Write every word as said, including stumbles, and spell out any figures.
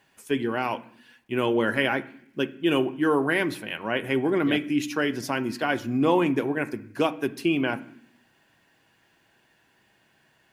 figure out, you know, where, hey, I like, you know, you're a Rams fan, right? Hey, we're going to yeah. make these trades and sign these guys knowing that we're going to have to gut the team after